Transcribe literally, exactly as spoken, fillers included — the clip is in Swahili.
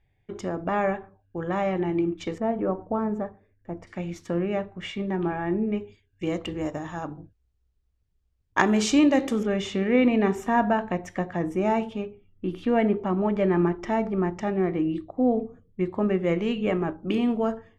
wa bara Ulaya na ni mchezaji wa kwanza katika historia kushinda mara nne viatu vya dhahabu. Ameshinda tuzo ishirini na saba katika kazi yake, ikiwa ni pamoja na mataji matano ya ligi kuu, vikombe vya ligi ya mabingwa